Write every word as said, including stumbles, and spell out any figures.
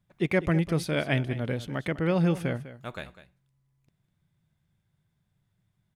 Ik heb haar niet als uh, eindwinnares, maar ik heb haar wel heel ver. Oké. Okay.